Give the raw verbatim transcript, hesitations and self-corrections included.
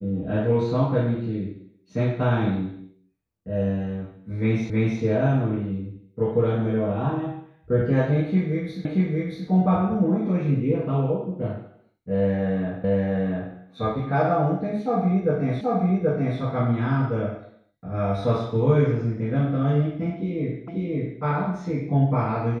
E a evolução que a gente sempre está em, é, vivenciando e procurando melhorar, né? Porque a gente vive, se- a gente vive se comparando muito hoje em dia, tá louco, cara? É, é, só que cada um tem sua vida, tem a sua vida, tem a sua caminhada, as suas coisas, entendeu? Então a gente tem que, tem que parar de se comparar